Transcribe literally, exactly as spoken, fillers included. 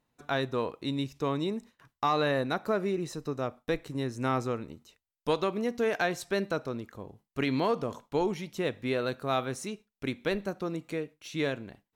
aj do iných tónin, ale na klavíri sa to dá pekne znázorniť. Podobne to je aj s pentatonikou. Pri módoch použite biele klávesy, pri pentatonike čierne.